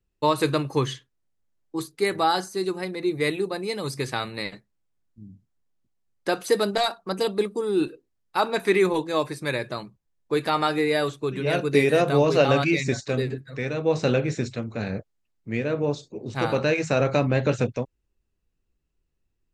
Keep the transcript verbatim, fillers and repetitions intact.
Boss एकदम खुश। उसके बाद से जो भाई मेरी वैल्यू बनी है ना उसके सामने, हम्म। तब से बंदा मतलब बिल्कुल, अब मैं फ्री होके ऑफिस में रहता हूँ। कोई काम आ गया उसको जूनियर यार को दे तेरा देता हूँ, बॉस कोई काम अलग आ ही गया इंटर्न को सिस्टम, दे देता हूँ। तेरा बॉस अलग ही सिस्टम का है। मेरा बॉस, उसको पता हाँ। है कि सारा काम मैं कर सकता हूँ।